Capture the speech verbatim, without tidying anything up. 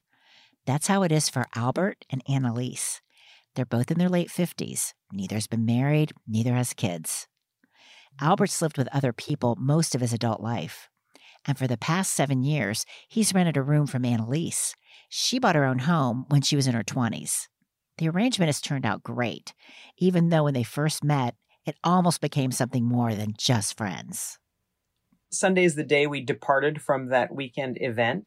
That's how it is for Albert and Annalise. They're both in their late fifties. Neither's been married, neither has kids. Albert's lived with other people most of his adult life. And for the past seven years, he's rented a room from Annalise. She bought her own home when she was in her twenties. The arrangement has turned out great, even though when they first met, it almost became something more than just friends. Sunday is the day we departed from that weekend event.